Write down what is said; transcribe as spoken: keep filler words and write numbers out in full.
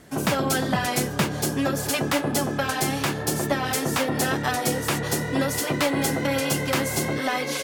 So alive, no sleep in Dubai, stars in our eyes, no sleeping in Vegas, lights.